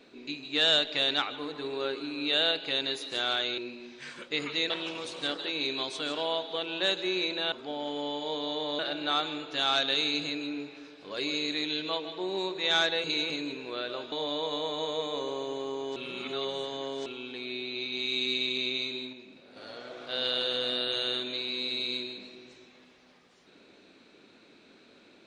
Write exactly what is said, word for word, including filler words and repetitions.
إياك نعبد وإياك نستعين اهدنا المستقيم صراط الذين أنعمت عليهم غير المغضوب عليهم ولا الضالين آمين.